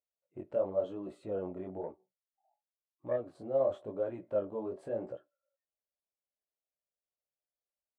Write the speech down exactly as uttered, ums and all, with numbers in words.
и там ложилась серым грибом. Макс знал, что горит торговый центр.